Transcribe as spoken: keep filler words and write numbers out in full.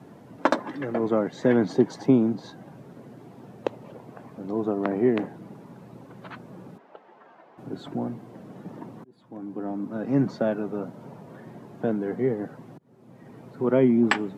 And those are seven sixteenths. And those are right here. This one, this one, but on the inside of the fender here. So what I use was